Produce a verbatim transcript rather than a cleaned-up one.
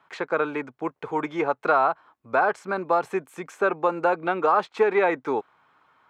ಪ್ರೇಕ್ಷಕರಲ್ಲಿದ್ ಪುಟ್ಟ್ ಹುಡ್ಗಿ ಹತ್ರ batsman ಬಾರ್ಸಿದ್ sixer ಬಂದಾಗ್ ನಂಗ್ ಆಶ್ಚರ್ಯ ಆಯ್ತು.